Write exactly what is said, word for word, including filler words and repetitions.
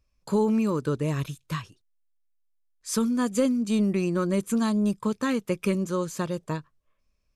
光明度でありたい。そんな全人類の熱願に応えて建造された